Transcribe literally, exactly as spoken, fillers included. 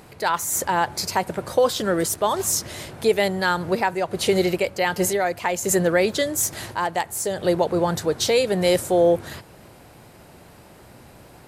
us uh, to take a precautionary response, given um, we have the opportunity to get down to zero cases in the regions. Uh, that's certainly what we want to achieve, and therefore